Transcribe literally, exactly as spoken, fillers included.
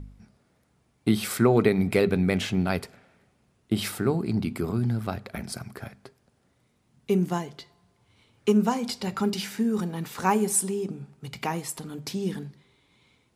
Ich floh den gelben Menschenneid. Ich floh in die grüne Waldeinsamkeit. Im Wald. Im Wald, da konnt ich führen ein freies Leben mit Geistern und Tieren.